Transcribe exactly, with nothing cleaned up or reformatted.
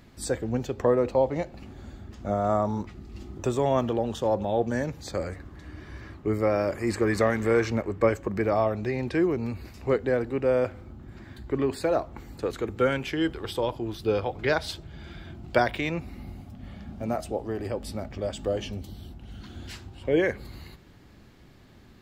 Second winter prototyping it. Um, designed alongside my old man, so we've uh, he's got his own version that we've both put a bit of R and D into and worked out a good uh, good little setup. So it's got a burn tube that recycles the hot gas back in, and that's what really helps the natural aspiration. So yeah.